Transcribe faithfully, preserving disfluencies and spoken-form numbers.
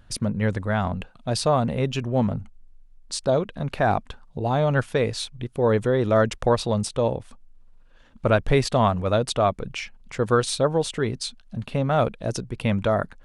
near the ground, I saw an aged woman, stout and capped, lie on her face before a very large porcelain stove. But I paced on without stoppage, traversed several streets, and came out, as it became dark,